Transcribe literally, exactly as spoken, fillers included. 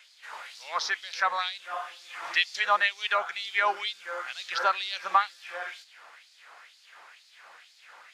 Osip Bin Shamlain, dipyn o newid o Gnifio Wyn yn y gystadleuaeth yma.